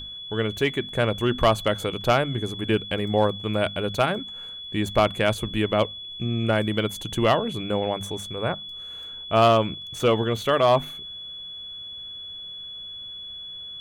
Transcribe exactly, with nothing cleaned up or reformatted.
We're going to take it kind of three prospects at a time, because if we did any more than that at a time, these podcasts would be about ninety minutes to two hours, and no one wants to listen to that. Um, so we're going to start off